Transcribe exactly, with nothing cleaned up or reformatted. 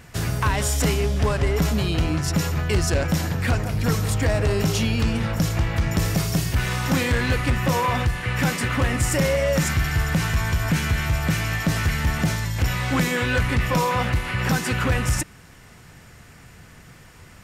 I say what it needs is a cutthroat strategy. We're looking for consequences. We're looking for consequences.